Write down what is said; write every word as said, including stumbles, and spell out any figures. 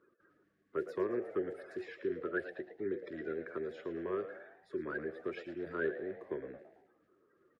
Bei zweihundertfünfzig stimmberechtigten Mitgliedern kann es schon mal zu Meinungsverschiedenheiten kommen.